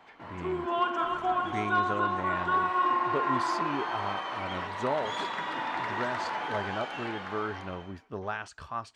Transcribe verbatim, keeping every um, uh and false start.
being, being his own man. But we see uh, an adult dressed like an upgraded version of we, the last costume